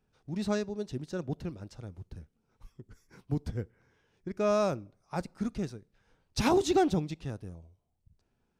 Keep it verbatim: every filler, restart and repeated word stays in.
우리 사회 보면 재밌잖아요. 모텔 많잖아요. 모텔. 모텔. 그러니까 아직 그렇게 해서 좌우지간 정직해야 돼요.